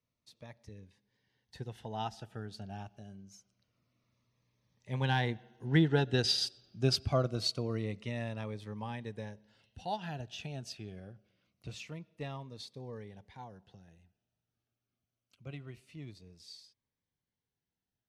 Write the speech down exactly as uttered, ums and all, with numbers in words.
perspective to the philosophers in Athens. And when I reread this, this part of the story again, I was reminded that Paul had a chance here to shrink down the story in a power play. But he refuses.